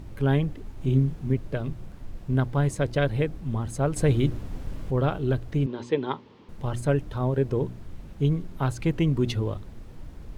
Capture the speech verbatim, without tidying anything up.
ᱠᱞᱟᱭᱮᱱᱴ, ᱤᱧ ᱢᱤᱫᱴᱟᱝ ᱱᱟᱯᱟᱭ ᱥᱟᱪᱟᱨᱦᱮᱫ ᱢᱟᱨᱥᱟᱞ ᱥᱟᱹᱦᱤᱡ ᱚᱲᱟᱜ ᱞᱟᱹᱠᱛᱤ ᱱᱟᱥᱮᱱᱟᱜ ᱯᱟᱨᱥᱟᱞ ᱴᱷᱟᱶ ᱨᱮᱫᱚ ᱤᱧ ᱟᱥᱠᱮᱛ ᱤᱧ ᱵᱩᱡᱷᱟᱹᱣᱟ ᱾